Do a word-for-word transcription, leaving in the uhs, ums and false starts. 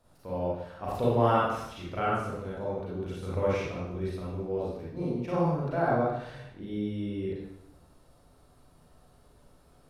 то автомат чи транспорт, на якому ти будеш ці гроші там кудись там вивозити. Ні, нічого не треба. І